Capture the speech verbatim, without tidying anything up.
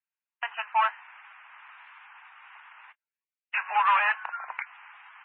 Engine four. Engine four, go ahead.